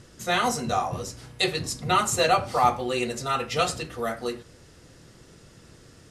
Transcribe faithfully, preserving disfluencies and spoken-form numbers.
one thousand dollars, if it's not set up properly and it's not adjusted correctly,